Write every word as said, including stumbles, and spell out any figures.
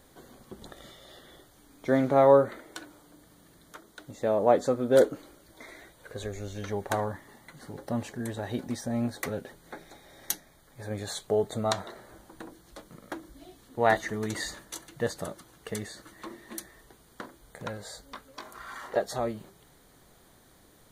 Drain power. You see how it lights up a bit? Because there's residual power. These little thumb screws, I hate these things, but I guess we just spoiled to my latch release desktop case. Because that's how you